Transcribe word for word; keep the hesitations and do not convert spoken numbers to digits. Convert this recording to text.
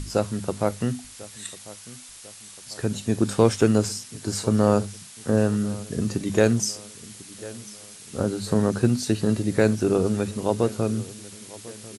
Sachen verpacken. Das könnte ich mir gut vorstellen, dass das von einer ähm, Intelligenz, also so einer künstlichen Intelligenz oder irgendwelchen Robotern